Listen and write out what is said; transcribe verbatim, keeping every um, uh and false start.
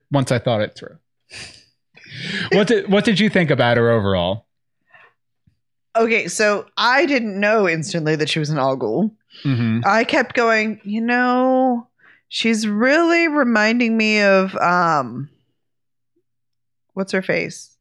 once I thought it through. What did what did you think about her overall? Okay, so I didn't know instantly that she was an All-Ghul. Mm-hmm. I kept going, you know, she's really reminding me of um, what's her face?